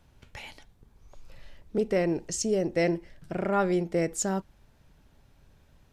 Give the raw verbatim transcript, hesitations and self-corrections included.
Miten sienten ravinteet saa